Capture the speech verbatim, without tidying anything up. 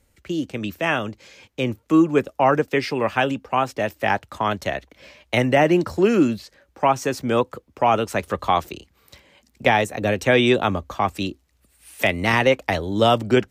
P can be found in food with artificial or highly processed fat content. And that includes processed milk products like for coffee. Guys, I got to tell you, I'm a coffee fanatic. I love good